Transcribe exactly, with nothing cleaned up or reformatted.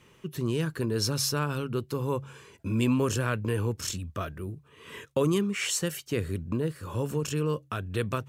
nějak nezasáhl do toho mimořádného případu, o němž se v těch dnech hovořilo a debatovalo